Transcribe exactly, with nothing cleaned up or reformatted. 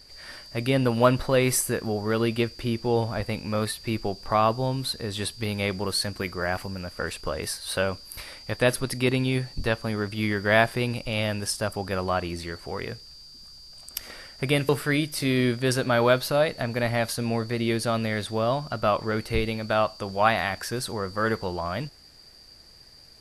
Again, the one place that will really give people, I think most people, problems is just being able to simply graph them in the first place. So if that's what's getting you, definitely review your graphing and this stuff will get a lot easier for you. Again, feel free to visit my website. I'm going to have some more videos on there as well about rotating about the y-axis or a vertical line.